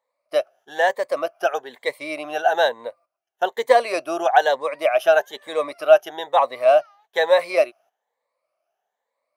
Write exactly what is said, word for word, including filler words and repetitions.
لا تتمتع بالكثير من الأمان، فالقتال يدور على بعد عشرة كيلومترات من بعضها كما هي